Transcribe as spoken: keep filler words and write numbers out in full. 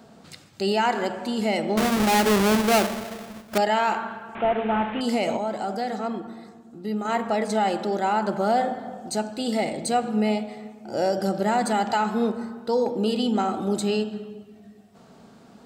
तैयार रखती है, वो हमारे होमवर्क करा करवाती है और अगर हम बीमार पड़ जाए तो रात भर जगती है। जब मैं घबरा जाता हूँ तो मेरी माँ मुझे